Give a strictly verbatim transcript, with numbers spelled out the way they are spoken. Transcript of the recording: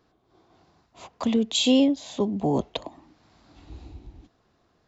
включи субботу